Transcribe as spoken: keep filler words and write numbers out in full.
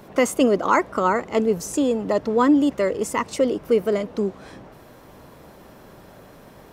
testing with our car, and we've seen that one liter is actually equivalent to